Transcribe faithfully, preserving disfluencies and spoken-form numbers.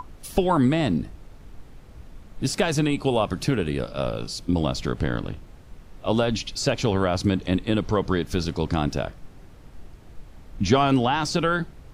for men. This guy's an equal opportunity uh, molester, apparently. Alleged sexual harassment and inappropriate physical contact. John Lasseter